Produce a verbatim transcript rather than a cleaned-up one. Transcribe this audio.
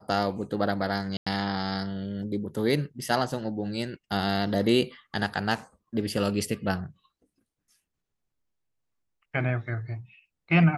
atau butuh barang-barang yang dibutuhin, bisa langsung hubungin uh, dari anak-anak divisi logistik, Bang. Oke, oke, oke. Oke, nah,